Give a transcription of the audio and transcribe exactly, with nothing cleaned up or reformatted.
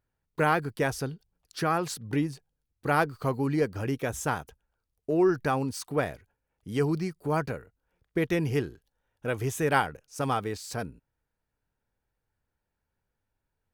Prague Castle, Charles bridge, Prague खगोलीय घडीका साथ old town square, यहुदी क्वार्टर, पेटेन हिल र भिसेराड समावेश छन्।